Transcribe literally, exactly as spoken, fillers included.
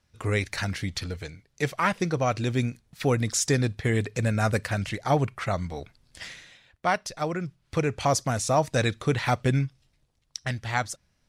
great country to live in. If I think about living for an extended period in another country, I would crumble. But I wouldn't put it past myself that it could happen, and perhaps